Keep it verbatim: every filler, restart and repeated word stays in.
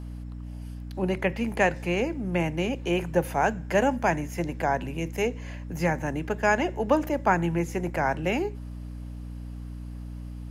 उन्हें कटिंग करके मैंने एक दफ़ा गर्म पानी से निकाल लिए थे। ज़्यादा नहीं पकाने, उबलते पानी में से निकाल लें।